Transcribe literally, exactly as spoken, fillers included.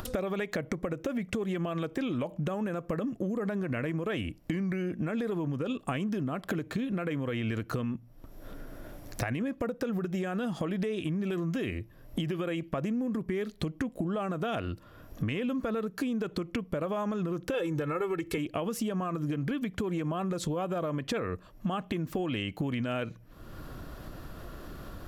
பரவலை கட்டுப்படுத்த விக்டோரியா மாநிலத்தில் லாக்டவுன் எனப்படும் ஊரடங்கு நடைமுறை இன்று நள்ளிரவு முதல் ஐந்து நாட்களுக்கு நடைமுறையில் இருக்கும். தனிமைப்படுத்தல் விடுதியான ஹாலிடே இன்னிலிருந்து இதுவரை பதிமூன்று பேர் தொற்றுக்குள்ளானதால் மேலும் பலருக்கு இந்த தொற்று பரவாமல் நிறுத்த இந்த நடவடிக்கை அவசியமானது என்று விக்டோரியா மாநில சுகாதார அமைச்சர் மார்ட்டின் ஃபோலே கூறினார்.